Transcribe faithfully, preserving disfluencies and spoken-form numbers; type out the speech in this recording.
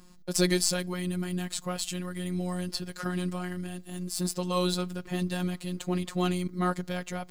That's a good segue into my next question. We're getting more into the current environment, and since the lows of the pandemic in twenty twenty, market backdrop